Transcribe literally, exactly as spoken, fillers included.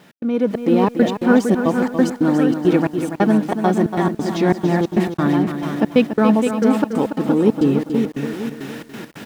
Estimated that the average person will personally eat around seven thousand apples during their lifetime, a figure almost difficult to believe.